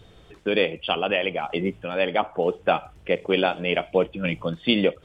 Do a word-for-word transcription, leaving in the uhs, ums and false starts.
che ha la delega, esiste una delega apposta che è quella nei rapporti con il Consiglio.